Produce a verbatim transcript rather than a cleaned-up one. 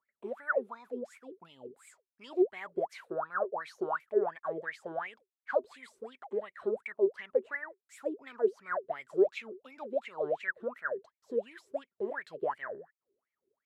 Ever-evolving sleep aids. Need a bed that's firmer or softer on either side? Helps you sleep at a comfortable temperature? Sleep Number smart beds let you individualize your comfort, so you sleep better together.